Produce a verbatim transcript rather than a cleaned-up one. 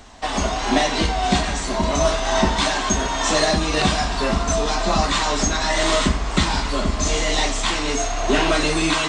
Magic answer, I'm a doctor. Said I need a doctor, so I called house, now I am a doctor. Made it like skinnies, young money we went.